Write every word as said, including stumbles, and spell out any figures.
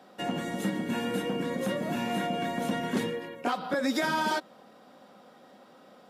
Τα παιδιά